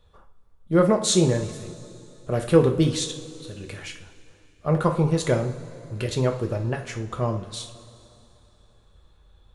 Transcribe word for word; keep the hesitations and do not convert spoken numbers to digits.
"You have not seen anything, but I've killed a beast," said Lukashka, uncocking his gun and getting up with unnatural calmness.